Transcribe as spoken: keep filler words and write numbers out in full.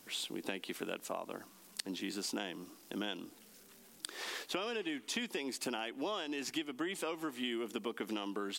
We thank you for that, Father. In Jesus' name, amen. So I'm going to do two things tonight. One is give a brief overview of the book of Numbers.